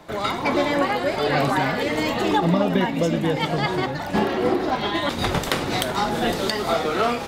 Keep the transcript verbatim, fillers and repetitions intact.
And then I was waiting for it, and then I came up with my